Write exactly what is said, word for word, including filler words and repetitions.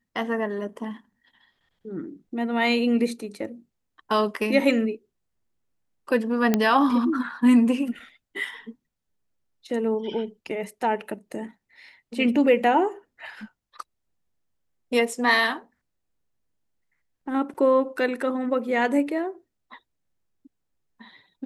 ऐसा कर लेते हैं। हम्म मैं तुम्हारी इंग्लिश टीचर ओके। या हिंदी। कुछ भी बन जाओ। ठीक है। हिंदी। चलो ओके स्टार्ट करते हैं। चिंटू बेटा, यस मैम। आपको कल का होमवर्क याद है क्या?